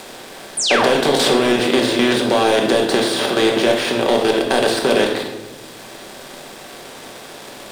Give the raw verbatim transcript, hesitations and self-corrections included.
A dental syringe is used by dentists for the injection of an anesthetic.